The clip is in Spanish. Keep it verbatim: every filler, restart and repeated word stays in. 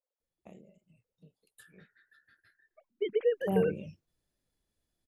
Ay, ay, ay. Está bien.